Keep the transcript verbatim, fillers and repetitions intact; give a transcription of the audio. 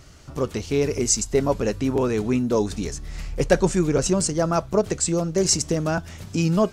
proteger el sistema operativo de Windows diez. Esta configuración se llama protección del sistema y no